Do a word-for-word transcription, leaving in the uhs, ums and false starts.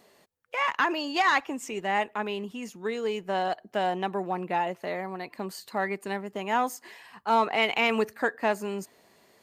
Yeah, I mean, yeah, I can see that. I mean, he's really the the number one guy there when it comes to targets and everything else. Um, and and with Kirk Cousins